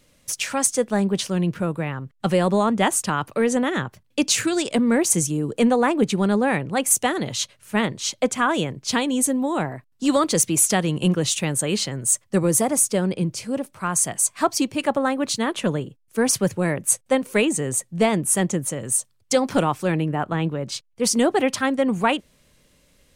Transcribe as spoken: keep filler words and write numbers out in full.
Trusted language learning program, available on desktop or as an app. It truly immerses you in the language you want to learn, like Spanish, French, Italian, Chinese, and more. You won't just be studying English translations. The Rosetta Stone intuitive process helps you pick up a language naturally, first with words, then phrases, then sentences. Don't put off learning that language. There's no better time than right